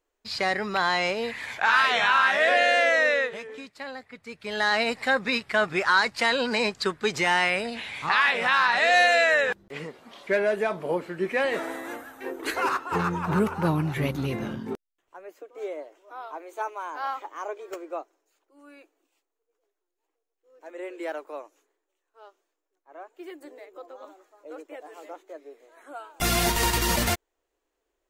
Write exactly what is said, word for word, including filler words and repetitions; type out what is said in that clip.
शर्माए आए आए की छलक दिखलाए कभी कभी आ चलने चुप जाए हाय हाय चला जा भोसड़ी के ब्रुक बॉन्ड रेड लेबल আমি ছুটি আমি সামা আরো কি কবি ক তুই আমি রেন্ডি আরো ক হ্যাঁ আরো কিসের জন্য কত ক দশ টাকা দশ টাকা দিই হ্যাঁ